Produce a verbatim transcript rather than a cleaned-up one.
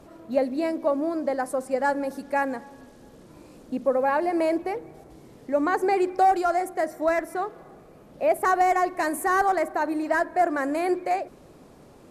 y el bien común de la sociedad mexicana. Y probablemente lo más meritorio de este esfuerzo es haber alcanzado la estabilidad permanente